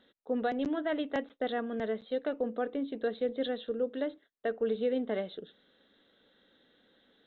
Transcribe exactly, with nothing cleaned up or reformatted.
Convenir modalitats de remuneració que comportin situacions irresolubles de col·lisió d'interessos.